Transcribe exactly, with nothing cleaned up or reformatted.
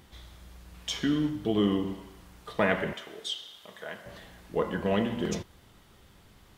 two blue clamping tools, okay? What you're going to do